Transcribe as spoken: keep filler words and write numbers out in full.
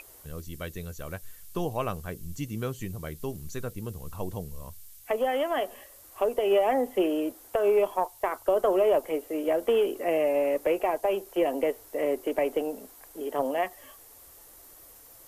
有自閉症嘅時候咧，都可能係唔知點樣算，同埋都唔識得點樣同佢溝通嘅咯。係啊，因為佢哋有陣時對學習嗰度咧，尤其是有啲誒、呃、比較低智能嘅誒、呃、自閉症兒童咧。